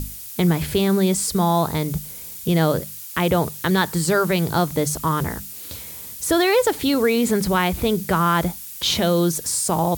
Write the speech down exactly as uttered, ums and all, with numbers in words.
and my family is small, and, you know, I don't, I'm not deserving of this honor. So there is a few reasons why I think God chose Saul